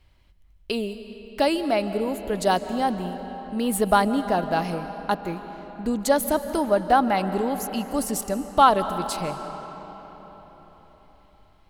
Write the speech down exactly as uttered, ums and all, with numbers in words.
ਇਹ ਕਈ ਮੈਂਗ੍ਰੋਵ ਪ੍ਰਜਾਤੀਆਂ ਦੀ ਮੇਜ਼ਬਾਨੀ ਕਰਦਾ ਹੈ ਅਤੇ ਦੂਜਾ ਸਭ ਤੋਂ ਵੱਡਾ ਮੈਂਗ੍ਰੋਵ ਈਕੋਸਿਸਟਮ ਭਾਰਤ ਵਿੱਚ ਹੈ।